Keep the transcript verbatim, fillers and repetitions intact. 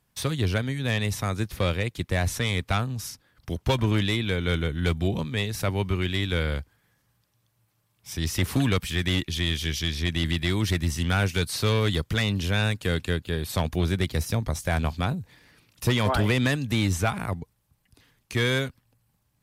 Ça, il n'y a jamais eu un incendie de forêt qui était assez intense pour pas brûler le, le, le, le bois, mais ça va brûler le... C'est, c'est fou, là. Puis j'ai des, j'ai, j'ai, j'ai des vidéos, j'ai des images de ça. Il y a plein de gens qui, qui, qui sont posés des questions parce que c'était anormal. Tu sais, ils ont ouais. trouvé même des arbres que